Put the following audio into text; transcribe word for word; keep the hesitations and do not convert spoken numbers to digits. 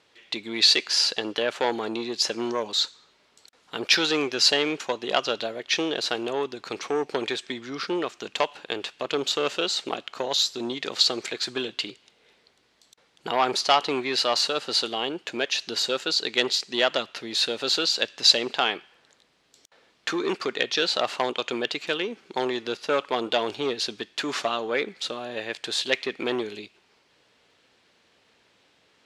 degree six and therefore my needed seven rows. I'm choosing the same for the other direction, as I know the control point distribution of the top and bottom surface might cause the need of some flexibility. Now I'm starting V S R surface align to match the surface against the other three surfaces at the same time. Two input edges are found automatically, only the third one down here is a bit too far away, so I have to select it manually.